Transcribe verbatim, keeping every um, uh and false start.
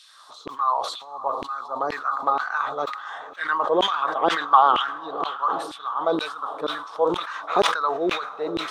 مع اصحابك، مع زمايلك، مع اهلك. انما طالما هتعامل مع عميل او رئيس في العمل لازم اتكلم فورمال، حتى لو هو اداني